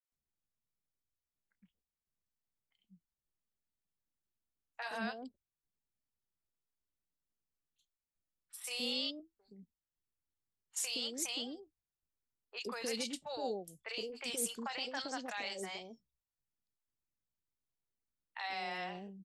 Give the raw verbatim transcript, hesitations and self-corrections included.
Aham. Aham. Sim, Sim, sim, sim, sim. sim. E E coisa coisa de, de, tipo, tipo, trinta e trinta e cinco, cinco quarenta quarenta anos anos atrás, atrás, né? né? É, É.